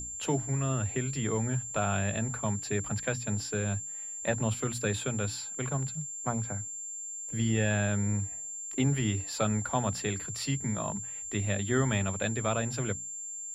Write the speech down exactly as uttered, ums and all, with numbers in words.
to hundrede heldige unge, der ankom til prins Christians atten-års fødselsdag i søndags. Velkommen til. Mange tak. Vi, øh, inden vi sådan kommer til kritikken om det her Euroman og hvordan det var derinde, så vil jeg